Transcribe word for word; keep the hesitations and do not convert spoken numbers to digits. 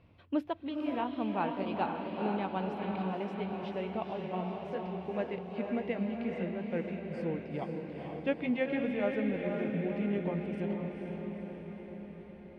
मुस्तकबिल की राह हमवार करेगा। उन्होंने अफगानिस्तान के हवाले से एक मुश्तरका और बामकसद हुकूमत हिकमत अमली की ज़रूरत पर भी जोर दिया। जबकि इंडिया के वज़ीर आज़म नरेंद्र मोदी ने कॉन्फ्रेंस